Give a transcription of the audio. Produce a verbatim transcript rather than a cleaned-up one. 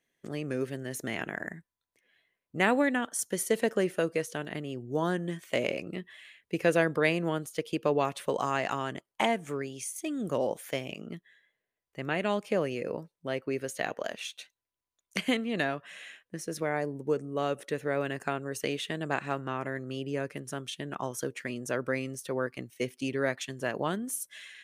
move in this manner. Now we're not specifically focused on any one thing because our brain wants to keep a watchful eye on every single thing. They might all kill you, like we've established. And, you know, this is where I would love to throw in a conversation about how modern media consumption also trains our brains to work in fifty directions at once.